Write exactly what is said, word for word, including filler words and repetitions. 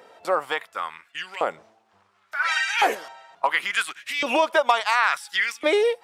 is our victim. You run. Okay, he just, he looked at my ass. Excuse me?